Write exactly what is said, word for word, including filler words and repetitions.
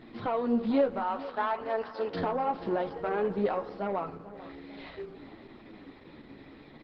Frau Ndier war Fragen, Angst und Trauer, vielleicht waren Sie auch sauer.